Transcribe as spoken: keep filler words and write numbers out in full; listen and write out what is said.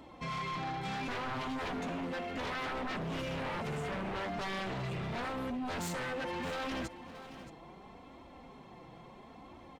From my